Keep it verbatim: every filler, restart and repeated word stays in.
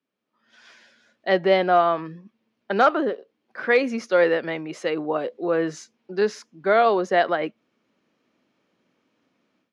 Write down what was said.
And then um, another crazy story that made me say what was this girl was at like